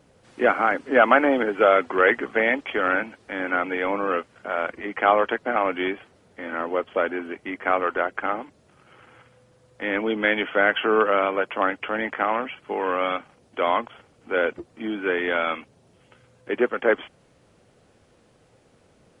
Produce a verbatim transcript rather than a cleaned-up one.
Yeah, hi. Yeah, my name is uh, Greg Van Kuren, and I'm the owner of uh, eCollar Technologies, and our website is e collar dot com. And we manufacture uh, electronic training collars for uh, dogs that use a um, a different type of